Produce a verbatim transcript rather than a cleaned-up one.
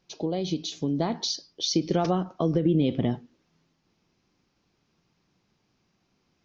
Dels col·legis fundats s'hi troba el de Vinebre.